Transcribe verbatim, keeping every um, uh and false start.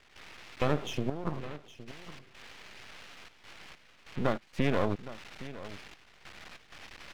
ثلاث شهور ثلاث شهور ده كتير أوي ده كتير أوي